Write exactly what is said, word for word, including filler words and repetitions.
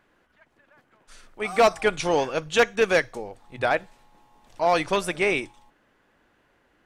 We got control. Objective Echo. You died? Oh, you closed the gate.